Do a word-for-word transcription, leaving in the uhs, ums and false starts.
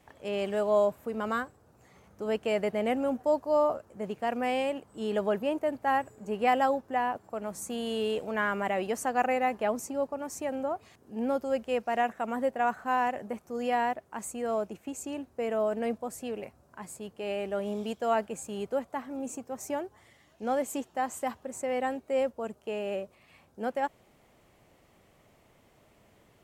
Eh, luego fui mamá, tuve que detenerme un poco, dedicarme a él y lo volví a intentar. Llegué a la U P L A, conocí una maravillosa carrera que aún sigo conociendo. No tuve que parar jamás de trabajar, de estudiar. Ha sido difícil, pero no imposible. Así que los invito a que si tú estás en mi situación, no desistas, seas perseverante porque no te vas